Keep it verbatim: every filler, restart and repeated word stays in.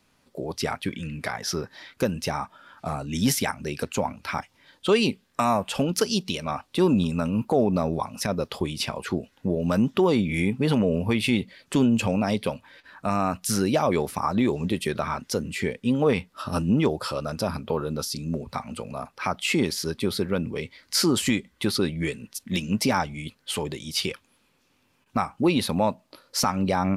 国家就应该是更加、呃、理想的一个状态。所以啊、呃，从这一点啊，就你能够呢往下的推敲出，我们对于为什么我们会去遵从那一种呃，只要有法律我们就觉得它很正确，因为很有可能在很多人的心目当中呢，他确实就是认为秩序就是远凌驾于所有的一切。那为什么商鞅